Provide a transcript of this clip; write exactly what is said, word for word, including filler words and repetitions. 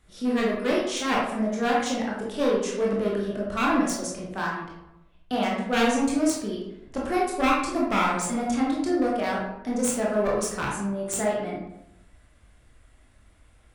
He heard a great shout from the direction of the cage where the baby hippopotamus was confined, and, rising to his feet, the prince walked to the bars and attempted to look out and discover what was causing the excitement.